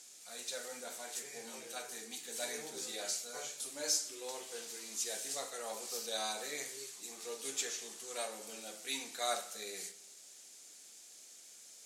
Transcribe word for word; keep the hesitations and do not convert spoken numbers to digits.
Aici avem de-a face cu o comunitate mică, dar entuziastă. Mulțumesc lor pentru inițiativa care au avut-o de a reintroduce cultura română prin carte